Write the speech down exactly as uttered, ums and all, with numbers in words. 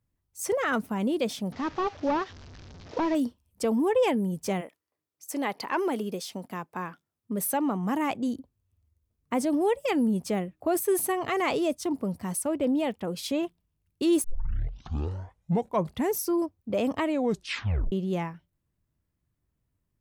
Suna amfani da shinkafa kuwa? Ƙwarai, jamhuriyar Nijar suna ta'ammali da shinkafa, musamman maraɗi. A jamhuriyar Nijar, ko sun san ana iya cin funkasau da miyar taushe? Is maƙwabtansu da 'yan arewacin Najeriya.